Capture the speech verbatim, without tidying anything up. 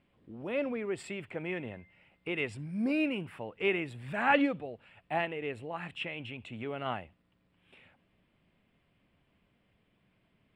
When we receive communion, it is meaningful, it is valuable, and it is life-changing to you and I.